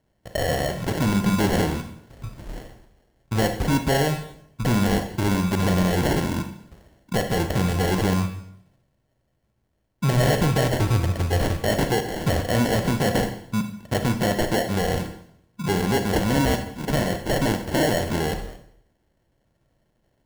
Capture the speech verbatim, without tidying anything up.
that people do not read the memorandum that they can imagine. But I think that that's it, and I think that I think that the the the minute that that makes that accurate.